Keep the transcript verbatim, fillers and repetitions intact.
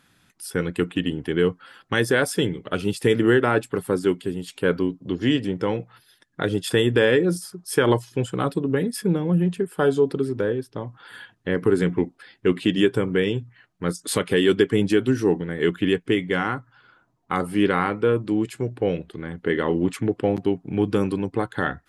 cena que eu queria, entendeu? Mas é assim, a gente tem liberdade pra fazer o que a gente quer do, do vídeo, então a gente tem ideias, se ela funcionar, tudo bem, se não, a gente faz outras ideias e tal. É, por exemplo, eu queria também, mas só que aí eu dependia do jogo, né? Eu queria pegar a virada do último ponto, né? Pegar o último ponto mudando no placar.